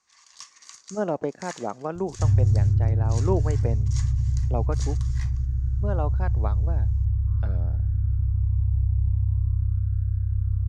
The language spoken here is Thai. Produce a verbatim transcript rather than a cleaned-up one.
เมื่อเราไปคาดหวังว่าลูกต้องเป็นอย่างใจเราลูกไม่เป็นเราก็ทุกข์เมื่อเราคาดหวังว่าเอ่อ